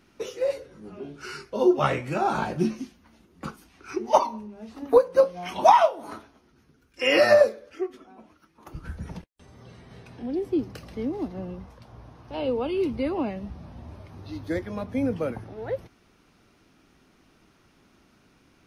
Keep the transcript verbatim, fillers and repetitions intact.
Oh my God. Whoa. What the? Whoa. Yeah. What is he doing? Hey, what are you doing? She's drinking my peanut butter. What?